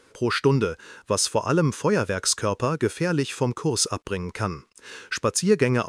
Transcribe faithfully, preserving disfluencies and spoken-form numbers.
pro Stunde, was vor allem Feuerwerkskörper gefährlich vom Kurs abbringen kann. Spaziergänge